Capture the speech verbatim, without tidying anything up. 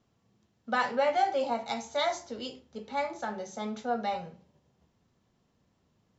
But whether they have access to it depends on the central bank.